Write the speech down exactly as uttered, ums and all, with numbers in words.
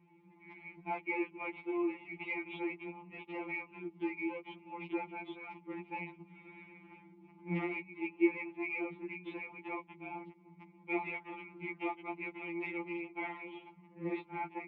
I get as much though as you can say to them. Just tell him to dig it up some more stuff. That sounds pretty fair. Alright, you can get anything else that he can say we talked about. About the upper, you talked about the upper made over the environment. Yes, I think.